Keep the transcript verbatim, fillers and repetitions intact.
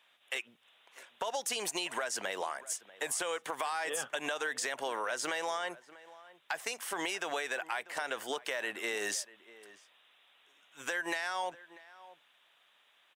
it, bubble teams need resume lines, and so it provides yeah. another example of a resume line. I think for me, the way that I kind of look at it is they're now